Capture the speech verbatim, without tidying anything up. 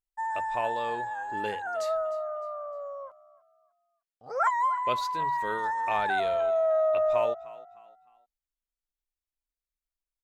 Apollo Lit. Bustin' Fur Audio. Apollo.